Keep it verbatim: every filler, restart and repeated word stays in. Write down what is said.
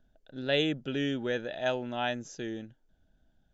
Lay blue with L nine soon.